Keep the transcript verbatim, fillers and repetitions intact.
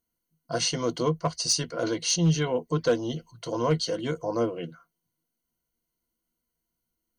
Hashimoto participe avec Shinjiro Otani au tournoi qui a lieu en avril.